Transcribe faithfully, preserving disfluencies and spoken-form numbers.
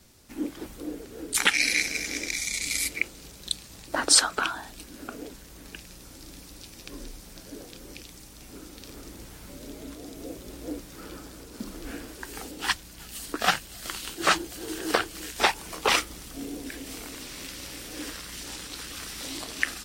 That's so fun.